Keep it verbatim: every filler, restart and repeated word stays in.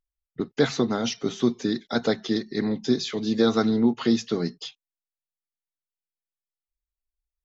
Le personnage peut sauter, attaquer et monter sur divers animaux préhistoriques.